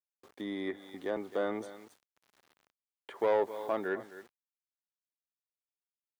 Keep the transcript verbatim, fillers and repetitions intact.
the Gens Benz twelve hundred.